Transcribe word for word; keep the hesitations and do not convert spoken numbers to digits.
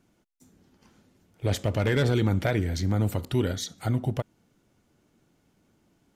Les papereres alimentàries i manufactures han ocupat